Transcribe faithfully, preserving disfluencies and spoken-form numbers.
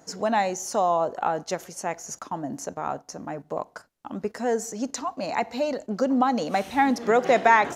When I saw uh, Jeffrey Sachs's comments about uh, my book, um, because he taught me, I paid good money. My parents broke their backs